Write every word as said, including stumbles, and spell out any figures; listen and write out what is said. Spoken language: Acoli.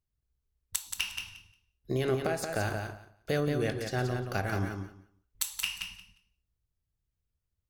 Nino Paska pe oywek calo karam.